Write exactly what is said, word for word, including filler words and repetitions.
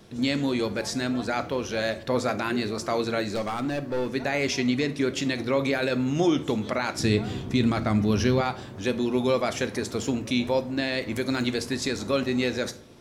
Niemu i obecnemu za to, że to zadanie zostało zrealizowane, bo wydaje się niewielki odcinek drogi, ale multum pracy firma tam włożyła, żeby uregulować wszelkie stosunki wodne i wykonać inwestycje zgodnie ze